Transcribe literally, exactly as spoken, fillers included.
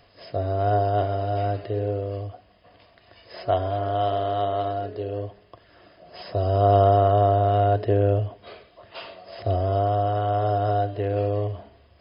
สาธุสาธุสาธุสาธุ